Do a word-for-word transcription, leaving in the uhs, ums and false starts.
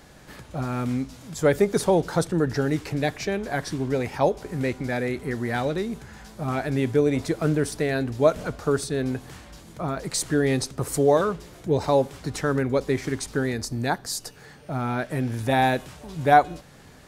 Um, so I think this whole customer journey connection actually will really help in making that a, a reality, uh, and the ability to understand what a person uh, experienced before will help determine what they should experience next, uh, and that that